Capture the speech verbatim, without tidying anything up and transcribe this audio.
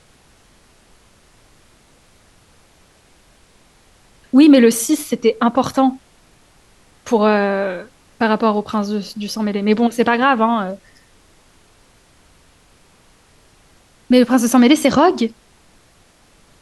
Oui, mais le six, c'était important pour, euh, par rapport au prince de- du sang mêlé. Mais bon, c'est pas grave, hein. euh. Mais le prince de sang mêlé, c'est Rogue.